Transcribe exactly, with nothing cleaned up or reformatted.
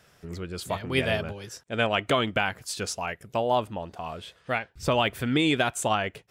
We're just fucking yeah, we're there, there, boys. And then like going back, it's just like the love montage. Right. So like for me, that's like